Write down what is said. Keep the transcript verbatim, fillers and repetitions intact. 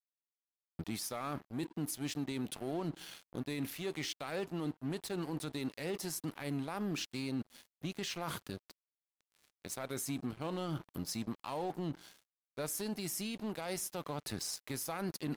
Und ich sah mitten zwischen dem Thron und den vier Gestalten und mitten unter den Ältesten ein Lamm stehen, wie geschlachtet. Es hatte sieben Hörner und sieben Augen. Das sind die sieben Geister Gottes, gesandt in